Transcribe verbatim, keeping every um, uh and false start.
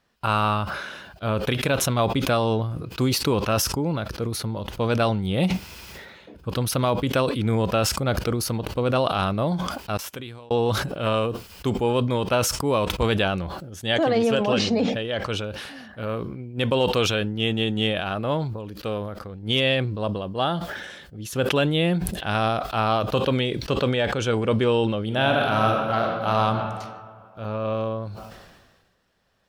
A trikrát sa ma opýtal tú istú otázku, na ktorú som odpovedal nie. Potom sa ma opýtal inú otázku, na ktorú som odpovedal áno a strihol uh, tú pôvodnú otázku a odpoveď áno. S nejakým vysvetlením. Hej, akože uh, nebolo to, že nie, nie, nie, áno. Boli to ako nie, bla, bla, bla. Vysvetlenie. A, a toto, mi, toto mi akože urobil novinár a... a, a uh,